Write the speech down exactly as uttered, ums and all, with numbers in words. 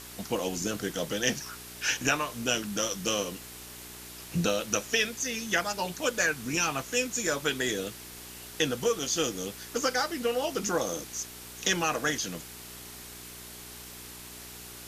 and put Ozempic up in it. Y'all know the the the the the Fenty. Y'all not gonna put that Rihanna Fenty up in there in the booger sugar. It's like I be doing all the drugs in moderation, of